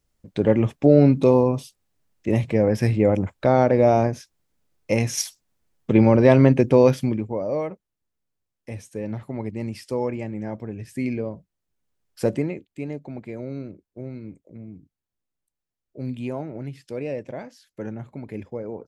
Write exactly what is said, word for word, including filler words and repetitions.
capturar los puntos, tienes que a veces llevar las cargas, es primordialmente todo es multijugador, este, no es como que tiene historia ni nada por el estilo, o sea, tiene, tiene como que un, un, un, un guión, una historia detrás, pero no es como que el juego